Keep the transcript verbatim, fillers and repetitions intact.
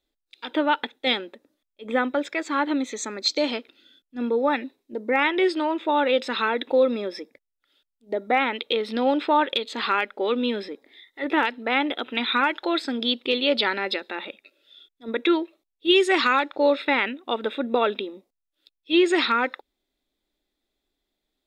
अथवा अत्यंत। एग्जाम्पल्स के साथ हम इसे समझते हैं। Number one, the band is known for its hardcore music. The band is known for its hardcore music, अर्थात बैंड अपने हार्डकोर संगीत के लिए जाना जाता है। Number two, he is a hardcore fan of the football team. He is a hard